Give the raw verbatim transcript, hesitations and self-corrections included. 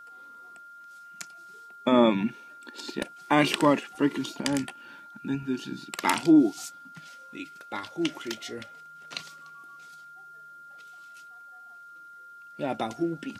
Um, yeah, Sasquatch, Frankenstein. I think this is Bahu, the Bahu creature. Yeah, Bahu beast.